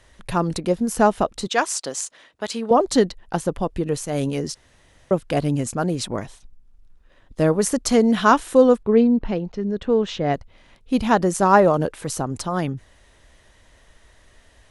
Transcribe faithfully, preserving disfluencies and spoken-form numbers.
come to give himself up to justice, but he wanted, as the popular saying is, of getting his money's worth. There was the tin half full of green paint in the tool shed. He'd had his eye on it for some time.